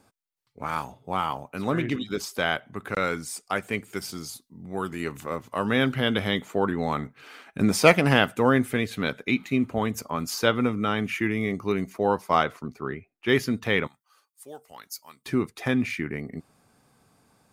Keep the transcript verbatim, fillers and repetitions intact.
Wow. Wow. And let me give you this stat because I think this is worthy of, of our man Panda Hank forty-one. In the second half, Dorian Finney-Smith, eighteen points on seven of nine shooting, including four of five from three. Jason Tatum, four points on two of ten shooting.